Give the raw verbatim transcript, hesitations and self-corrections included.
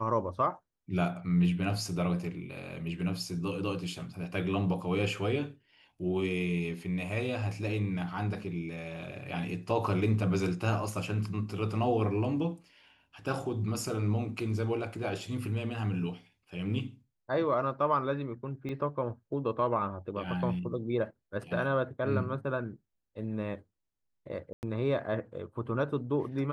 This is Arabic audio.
كهرباء صح؟ لا، مش بنفس درجة ال مش بنفس إضاءة إضاءة الشمس، هتحتاج لمبة قوية شوية. وفي النهاية هتلاقي إن عندك ال يعني الطاقة اللي أنت بذلتها أصلا عشان تن- تنور اللمبة، هتاخد مثلا ممكن زي ما بقول لك كده عشرين في المية منها من اللوح، فاهمني؟ ايوه انا طبعا لازم يكون في طاقه مفقوده، طبعا هتبقى طاقه يعني مفقوده كبيره، بس يعني انا بتكلم مم. مثلا ان ان هي فوتونات الضوء دي